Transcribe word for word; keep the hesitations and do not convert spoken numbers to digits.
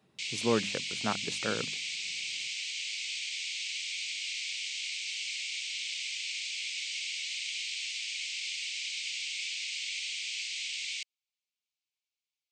His lordship was not disturbed.